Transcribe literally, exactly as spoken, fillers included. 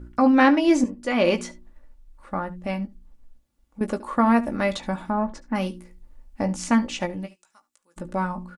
"Oh, Mammy isn't dead," cried Ben, with a cry that made her heart ache and Sancho leap up with a bark.